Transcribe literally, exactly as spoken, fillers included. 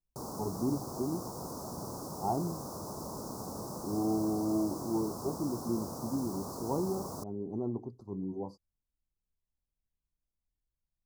هتديله عن واخواتي الاثنين الكبير والصغير، يعني انا اللي كنت في الوسط.